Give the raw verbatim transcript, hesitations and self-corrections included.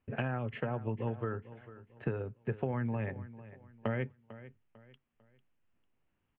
Al traveled over to the foreign land. All right?